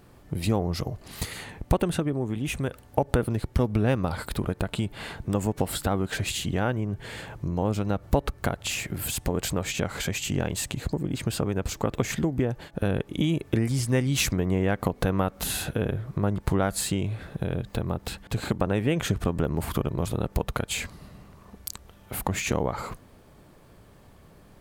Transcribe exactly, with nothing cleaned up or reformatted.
wiążą. Potem sobie mówiliśmy o pewnych problemach, które taki nowo powstały chrześcijanin może napotkać w społecznościach chrześcijańskich. Mówiliśmy sobie na przykład o ślubie i liznęliśmy niejako temat manipulacji, temat tych chyba największych problemów, które można napotkać w kościołach.